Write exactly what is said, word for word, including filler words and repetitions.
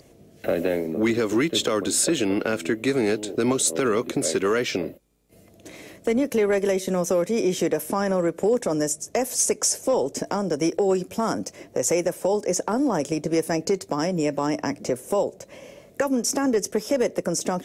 We have reached our decision after giving it the most thorough consideration. The Nuclear Regulation Authority issued a final report on this F six fault under the Oi plant. They say the fault is unlikely to be affected by a nearby active fault. Government standards prohibit the construction